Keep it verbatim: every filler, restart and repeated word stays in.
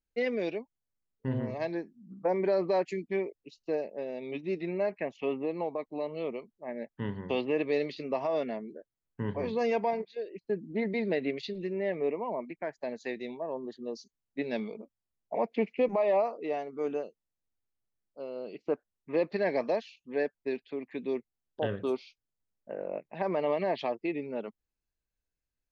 diyemiyorum. Hı Ee, hı. Hani ben biraz daha çünkü işte e, müziği dinlerken sözlerine odaklanıyorum. Hani Hı hı. sözleri benim için daha önemli. Hı O hı. yüzden yabancı işte dil bilmediğim için dinleyemiyorum ama birkaç tane sevdiğim var. Onun dışında dinlemiyorum. Ama Türkçe bayağı yani böyle e, işte rapine kadar raptir, türküdür, Evet. poptur. e, hemen hemen her şarkıyı dinlerim.